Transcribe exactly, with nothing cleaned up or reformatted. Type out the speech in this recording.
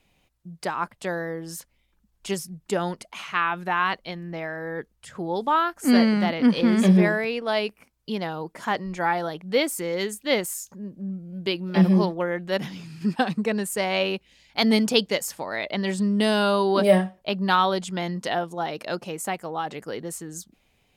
doctors just don't have that in their toolbox, that, mm, that it mm-hmm, is mm-hmm. very like, you know, cut and dry, like this is this big medical mm-hmm. word that I'm not going to say, and then take this for it. And there's no yeah. acknowledgement of like, okay, psychologically, this is